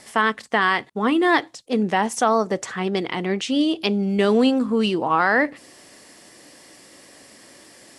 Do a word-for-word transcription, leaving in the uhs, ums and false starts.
fact that why not invest all of the time and energy in knowing who you are